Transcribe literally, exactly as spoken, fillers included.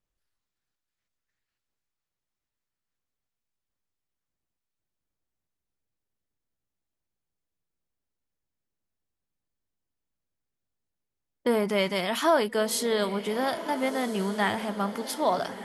对对对，还有一个是，我觉得那边的牛腩还蛮不错的。